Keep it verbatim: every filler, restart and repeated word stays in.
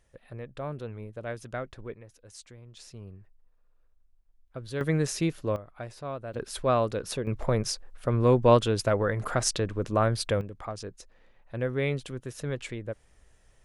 and it dawned on me that I was about to witness a strange scene. Observing the seafloor, I saw that it swelled at certain points from low bulges that were encrusted with limestone deposits and arranged with a symmetry that